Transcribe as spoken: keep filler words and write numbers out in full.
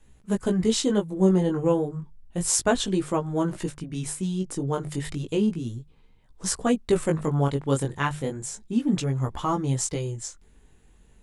The condition of women in Rome, especially from one fifty B C to one fifty A D, was quite different from what it was in Athens, even during her palmiest days.